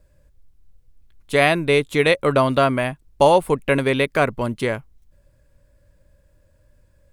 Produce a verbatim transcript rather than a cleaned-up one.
ਚੈਨ ਦੇ ਚਿੜੇ ਉਡਾਉਂਦਾ ਮੈਂ ਪਹੁ ਫੁੱਟਣ ਵੇਲੇ ਘਰ ਪਹੁੰਚਿਆ.